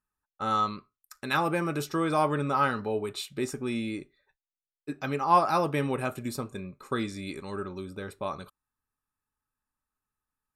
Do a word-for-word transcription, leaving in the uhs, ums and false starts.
Um, and Alabama destroys Auburn in the Iron Bowl, which basically, I mean, all, Alabama would have to do something crazy in order to lose their spot in the